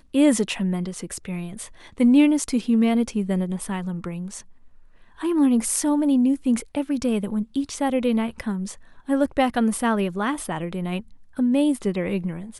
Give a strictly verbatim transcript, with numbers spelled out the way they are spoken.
is a tremendous experience, the nearness to humanity that an asylum brings. I am learning so many new things every day that when each Saturday night comes, I look back on the Sally of last Saturday night, amazed at her ignorance.